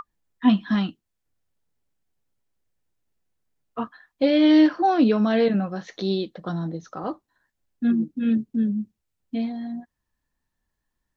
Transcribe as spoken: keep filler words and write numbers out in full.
はいはい。あ、えー、本読まれるのが好きとかなんですか？うん、うん、うん。えー、